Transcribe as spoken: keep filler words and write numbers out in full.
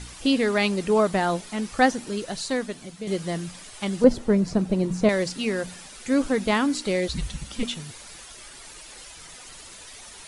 Peter rang the doorbell, and presently a servant admitted them, and whispering something in Sarah's ear, drew her downstairs into the kitchen.